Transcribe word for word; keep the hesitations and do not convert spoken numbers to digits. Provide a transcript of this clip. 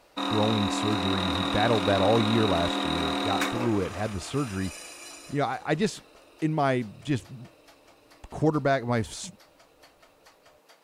growing surgery. He battled that all year last year, got through it, had the surgery. You know, I, I just, in my just quarterback, my